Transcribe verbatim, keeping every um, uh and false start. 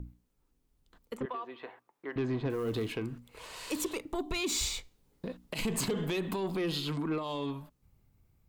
It's a bob. Disney, your Disney Channel rotation. It's a bit bobbish. It's a bit bobbish, love.